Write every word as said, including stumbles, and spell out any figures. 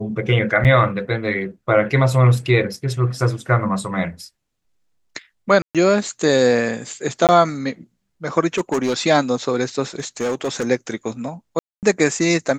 Un pequeño camión, depende para qué más o menos quieres, qué es lo que estás buscando más o menos. Bueno, yo este es- estaba, me- mejor dicho, curioseando sobre estos este, autos eléctricos, ¿no? Obviamente que sí, también